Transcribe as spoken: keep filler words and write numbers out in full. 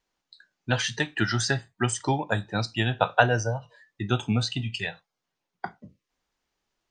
L'architecte Joseph Ploskow a été inspiré par Al-Azhar et d'autres mosquées du Caire.